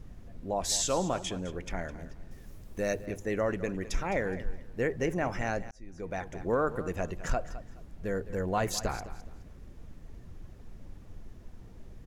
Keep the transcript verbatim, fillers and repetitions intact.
lost so much in their retirement that if they'd already been retired, they've now had to go back to work, or they've had to cut their, their lifestyle.